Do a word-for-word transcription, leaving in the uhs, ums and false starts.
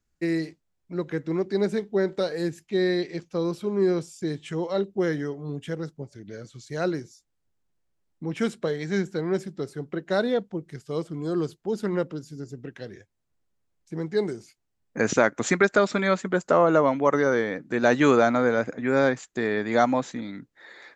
Eh, lo que tú no tienes en cuenta es que Estados Unidos se echó al cuello muchas responsabilidades sociales. Muchos países están en una situación precaria porque Estados Unidos los puso en una situación precaria. ¿Sí me entiendes? Exacto. Siempre Estados Unidos siempre ha estado a la vanguardia de, de la ayuda, ¿no? De la ayuda, este, digamos, sin,